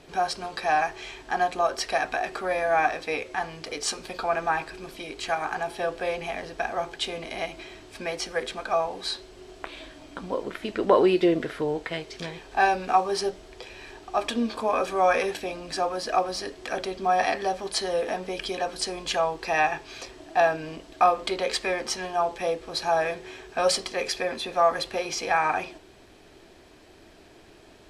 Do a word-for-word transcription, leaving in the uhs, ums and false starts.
personal care, and I'd like to get a better career out of it, and it's something I want to make of my future, and I feel being here is a better opportunity for me to reach my goals. And what were you, what were you doing before Katie May? Um, I was a, I've done quite a variety of things. I was, I was, a, I did my level two M V Q level two in childcare. Um, I did experience in an old people's home. I also did experience with R S P C A.